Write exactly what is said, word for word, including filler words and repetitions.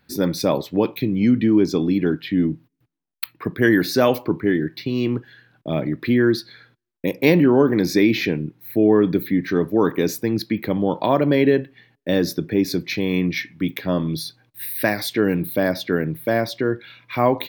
themselves. What can you do as a leader to prepare yourself, prepare your team, uh, your peers, and your organization for the future of work as things become more automated, as the pace of change becomes faster and faster and faster? How